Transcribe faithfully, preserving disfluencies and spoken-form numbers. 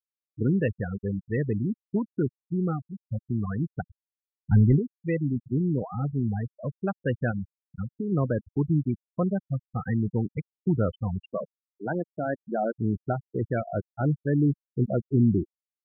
Gründerkerl sind sehr beliebt, gut fürs Klima und passen neuen Platz. Angelegt werden die grünen Oasen meist auf Flachdächern, dazu Norbert Buddendick von der Fachvereinigung Extruder Schaumstoff. Lange Zeit galten Flachdächer als anfällig und als undicht.